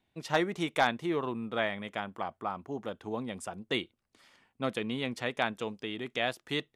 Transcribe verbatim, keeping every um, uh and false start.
ใช้วิธีการที่รุนแรงในการปราบปรามผู้ประท้วงอย่างสันตินอกจากนี้ยังใช้การโจมตีด้วยแก๊สพิษ